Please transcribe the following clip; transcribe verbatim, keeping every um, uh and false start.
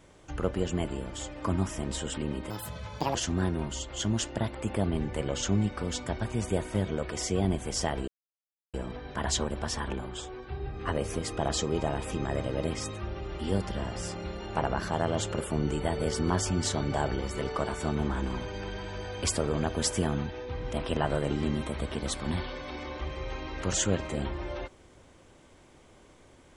propios medios, conocen sus límites. Pero los humanos somos prácticamente los únicos capaces de hacer lo que sea necesario para sobrepasarlos. A veces para subir a la cima del Everest y otras para bajar a las profundidades más insondables del corazón humano. Es todo una cuestión de a qué lado del límite te quieres poner. Por suerte,